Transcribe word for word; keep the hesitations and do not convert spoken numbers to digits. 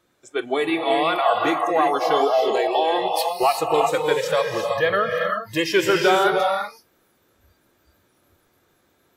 has been waiting on our big four-hour show all day long. Lots of folks have finished up with dinner. Dishes are done.